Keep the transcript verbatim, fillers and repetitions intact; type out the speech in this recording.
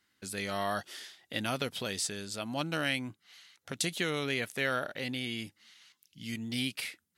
as they are in other places. I'm wondering particularly if there are any unique